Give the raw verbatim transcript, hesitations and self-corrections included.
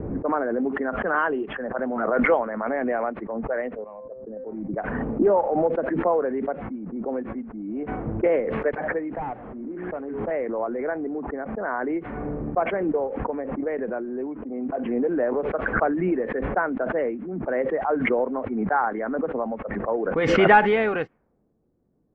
domani delle multinazionali ce ne faremo una ragione, ma noi andiamo avanti con coerenza con la nostra azione politica. Io ho molta più paura dei partiti come il P D che per accreditarsi lissano il pelo alle grandi multinazionali facendo, come si vede dalle ultime indagini dell'Eurostat, fallire sessantasei imprese al giorno in Italia. A me questo fa molta più paura. Questi dati Eurostat